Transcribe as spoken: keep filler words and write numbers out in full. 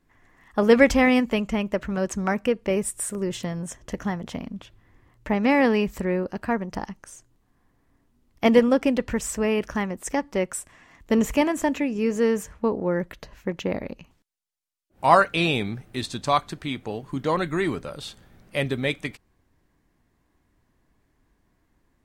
a libertarian think tank that promotes market-based solutions to climate change, primarily through a carbon tax. And in looking to persuade climate skeptics, the Niskanen Center uses what worked for Jerry. Our aim is to talk to people who don't agree with us and to make the